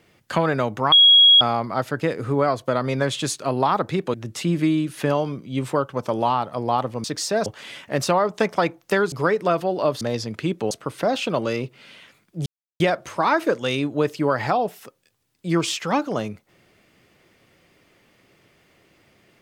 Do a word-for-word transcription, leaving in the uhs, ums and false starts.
Conan O'Brien. Um, I forget who else, but I mean, there's just a lot of people. The T V, film, you've worked with a lot, a lot of them successful. And so I would think like there's a great level of amazing people professionally, yet privately with your health, you're struggling.